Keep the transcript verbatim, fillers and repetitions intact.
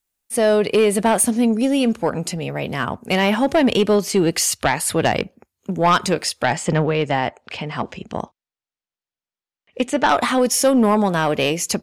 episode is about something really important to me right now, and I hope I'm able to express what I want to express in a way that can help people. It's about how it's so normal nowadays to